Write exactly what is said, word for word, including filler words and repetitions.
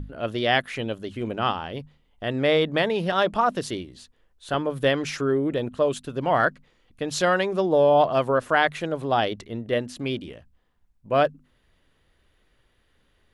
of the action of the human eye and made many hypotheses, some of them shrewd and close to the mark, concerning the law of refraction of light in dense media. But